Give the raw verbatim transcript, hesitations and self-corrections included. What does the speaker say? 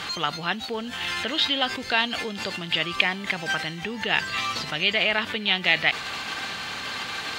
Pelabuhan pun terus dilakukan untuk menjadikan Kabupaten Duga sebagai daerah penyangga daerah